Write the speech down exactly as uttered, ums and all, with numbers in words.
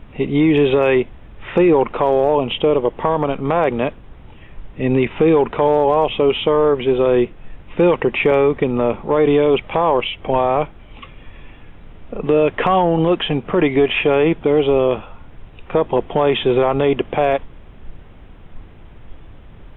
it uses a field coil instead of a permanent magnet, and the field coil also serves as a filter choke in the radio's power supply. The cone looks in pretty good shape. There's a couple of places that I need to pat